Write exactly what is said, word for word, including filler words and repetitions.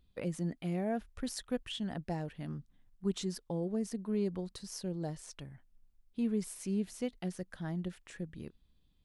There is an air of prescription about him which is always agreeable to Sir Leicester. He receives it as a kind of tribute.